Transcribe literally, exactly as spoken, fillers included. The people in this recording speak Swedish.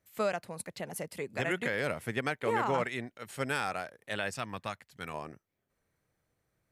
för att hon ska känna sig tryggare. Det brukar du... jag göra, för jag märker om ja. jag går in för nära eller i samma takt med någon